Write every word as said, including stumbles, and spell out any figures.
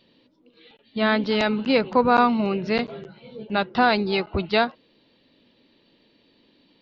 yanjye yambwiye ko bankunze natangiye kujya